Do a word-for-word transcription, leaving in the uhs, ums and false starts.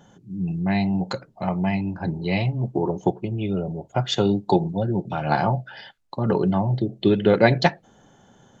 mang một cái- à, mang hình dáng một bộ đồng phục giống như là một pháp sư cùng với một bà lão có đội nón, tôi tôi đoán chắc